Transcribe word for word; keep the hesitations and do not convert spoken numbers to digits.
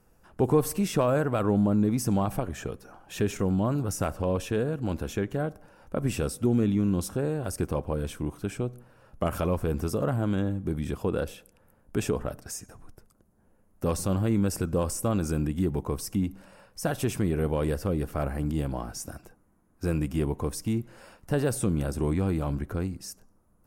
بوکوفسکی شاعر و رمان نویس موفقی شد. شش رمان و صدها شعر منتشر کرد و بیش از دو میلیون نسخه از کتابهایش فروخته شد. برخلاف انتظار همه، به ویژه خودش، به شهرت رسیده بود. داستانهایی مثل داستان زندگی بوکوفسکی سرچشمه روایت‌های فرهنگی ما هستند. زندگی بوکوفسکی تجسمی از رویای آمریکایی است.